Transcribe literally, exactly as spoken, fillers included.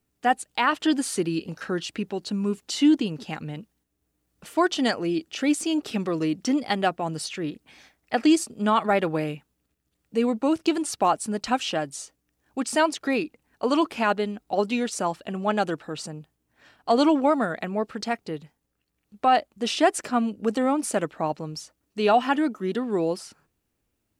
That's after the city encouraged people to move to the encampment. Fortunately, Tracy and Kimberly didn't end up on the street, at least not right away. They were both given spots in the Tough Sheds, which sounds great. A little cabin, all to yourself and one other person. A little warmer and more protected. But the sheds come with their own set of problems. They all had to agree to rules.